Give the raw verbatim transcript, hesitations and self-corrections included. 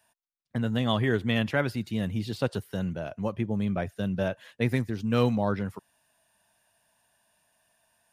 And the thing I'll hear is, man, Travis Etienne, he's just such a thin bet. And what people mean by thin bet, they think there's no margin for